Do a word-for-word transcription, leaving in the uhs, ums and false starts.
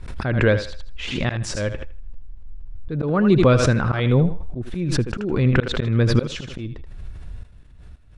addressed, she answered, to the only person I know who feels a true interest in Miss Westerfield.